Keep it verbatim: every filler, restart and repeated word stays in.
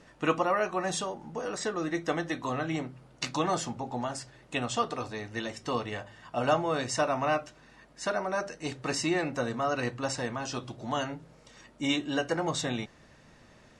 Pero para hablar con eso, voy a hacerlo directamente con alguien que conoce un poco más que nosotros de, de la historia. Hablamos de Sara Marat. Sara Marat es presidenta de Madres de Plaza de Mayo Tucumán y la tenemos en línea.